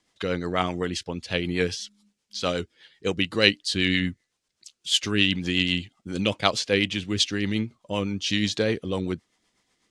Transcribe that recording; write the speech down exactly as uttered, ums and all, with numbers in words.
going around, really spontaneous. So it'll be great to stream the the knockout stages we're streaming on Tuesday, along with